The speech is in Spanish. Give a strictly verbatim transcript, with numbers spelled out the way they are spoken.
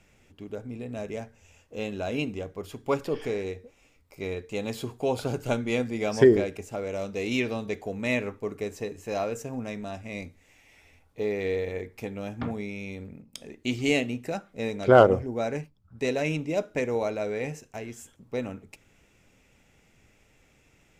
Culturas milenarias en la India. Por supuesto que, que tiene sus cosas también, digamos que hay Sí, que saber a dónde ir, dónde comer, porque se, se da a veces una imagen eh, que no es muy eh, higiénica en algunos claro. lugares de la India, pero a la vez hay, s- bueno,